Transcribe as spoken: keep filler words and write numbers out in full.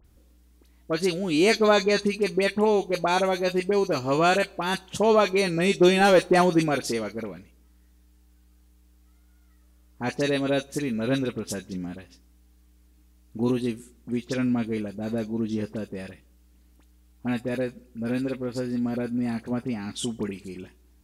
પછી હું એક વાગ્યાથી કે બેઠો કે બાર વાગ્યાથી બેહું તો સવારે પાંચ છ વાગે નહીં ધોઈને આવે ત્યાં સુધી મારે સેવા કરવાની. આચાર્ય મહારાજ શ્રી નરેન્દ્ર પ્રસાદજી મહારાજ ગુરુજી વિચરણમાં ગયેલા, દાદા ગુરુજી હતા ત્યારે, અને ત્યારે નરેન્દ્ર પ્રસાદજી મહારાજની આંખમાંથી આંસુ પડી ગયેલા.